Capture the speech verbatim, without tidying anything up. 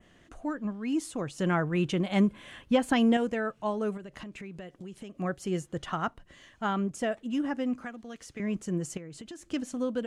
important resource in our region. And yes, I know they're all over the country, but we think MORPSI is the top. Um, so you have incredible experience in this area. So just give us a little bit